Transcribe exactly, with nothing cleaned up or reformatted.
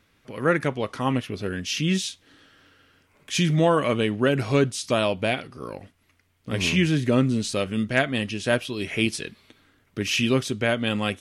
I read a couple of comics with her, and she's she's more of a Red Hood style Batgirl. Like, mm-hmm. she uses guns and stuff, and Batman just absolutely hates it. But she looks at Batman like,